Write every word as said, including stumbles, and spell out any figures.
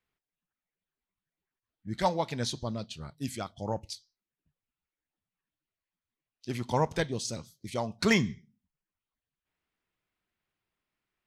You can't walk in the supernatural if you are corrupt. If you corrupted yourself, if you are unclean.